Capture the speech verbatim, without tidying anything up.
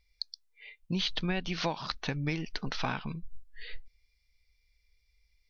nicht mehr die Worte mild und warm,